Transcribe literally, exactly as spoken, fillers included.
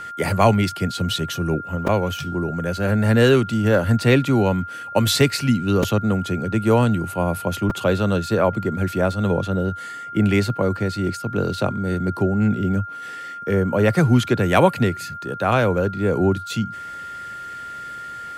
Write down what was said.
Ja, han var jo mest kendt som seksolog. Han var jo også psykolog, men altså, han, han havde jo de her... Han talte jo om, om sexlivet og sådan nogle ting, og det gjorde han jo fra, fra slut tresserne, og især op igennem halvfjerdserne, hvor han havde en læserbrevkasse i Ekstrabladet sammen med, med konen Inger. Øhm, og jeg kan huske, da jeg var knægt, der, der har jo været de der otte ti